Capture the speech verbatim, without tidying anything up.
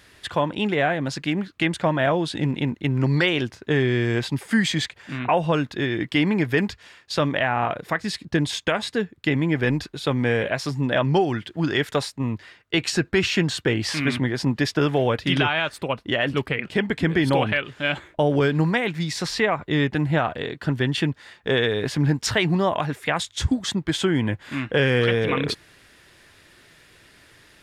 Gamescom egentlig er, jamen, altså Games, Gamescom er jo en, en, en normalt øh, sådan fysisk mm. afholdt øh, gaming-event, som er faktisk den største gaming-event, som øh, altså sådan er målt ud efter sådan exhibition space, mm. hvis man kan sådan det sted, hvor at hele... De leger et stort ja, lokalt. Kæmpe, kæmpe enormt. Ja. Og øh, normalvis så ser øh, den her øh, convention øh, simpelthen tre hundrede og halvfjerds tusind besøgende. Mm. Øh,